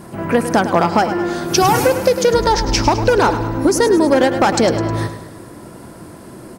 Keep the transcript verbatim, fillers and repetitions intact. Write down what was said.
গ্রেফতার করা হয়। চর ব্যক্তির জন্য তার ছদ্মনাম হোসেন মুবারক পাটেল।